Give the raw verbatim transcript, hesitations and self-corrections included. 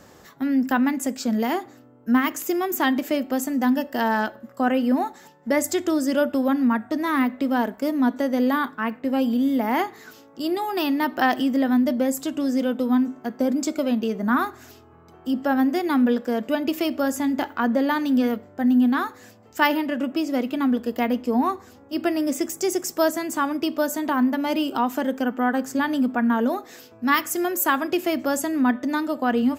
Comment செக்ஷனில். Maximum seventy five percent தாங்க க குறையும். Best two zero two one மட்டும்தான் ஆக்டிவாக இருக்குது, மற்றதெல்லாம் ஆக்டிவாக இல்லை. இன்னொன்று என்ன இதில் வந்து best two zero two one தெரிஞ்சுக்க வேண்டியதுன்னா, இப்போ வந்து நம்மளுக்கு டுவெண்ட்டி ஃபைவ் பர்சன்ட் அதெல்லாம் நீங்கள் பண்ணிங்கன்னா ஃபைவ் ஹண்ட்ரட் ருபீஸ் வரைக்கும் நம்மளுக்கு கிடைக்கும். இப்போ நீங்கள் sixty six percent seventy percent அந்த மாதிரி ஆஃபர் இருக்கிற ப்ராடக்ட்ஸ்லாம் நீங்கள் பண்ணாலும் மேக்ஸிமம் செவன்ட்டி ஃபைவ் பர்சன்ட் மட்டும்தாங்க குறையும்.